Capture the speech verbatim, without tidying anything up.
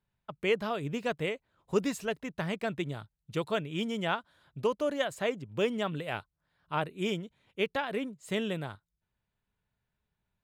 ᱯᱮ ᱫᱷᱟᱣ ᱤᱫᱤ ᱠᱟᱛᱮ ᱦᱩᱫᱤᱥ ᱞᱟᱹᱠᱛᱤ ᱛᱟᱦᱮᱸ ᱠᱟᱱ ᱛᱤᱧᱟᱹ ᱡᱚᱠᱷᱚᱱ ᱤᱧ ᱤᱧᱟᱹᱜ ᱫᱚᱛᱚ ᱨᱮᱭᱟᱜ ᱥᱟᱭᱤᱡ ᱵᱟᱹᱧ ᱧᱟᱢ ᱞᱮᱜᱼᱟ ᱟᱨ ᱤᱧ ᱮᱴᱟᱜ ᱨᱤᱧ ᱥᱮᱱ ᱞᱮᱱᱟ ᱾